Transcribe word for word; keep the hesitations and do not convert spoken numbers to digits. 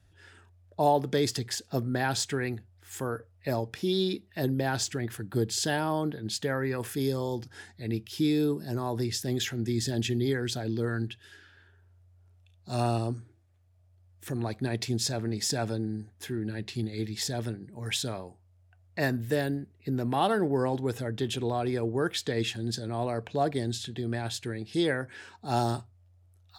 all the basics of mastering for L P and mastering for good sound and stereo field and E Q and all these things from these engineers I learned um, from like nineteen seventy-seven through nineteen eighty-seven or so. And then in the modern world with our digital audio workstations and all our plugins to do mastering here, uh,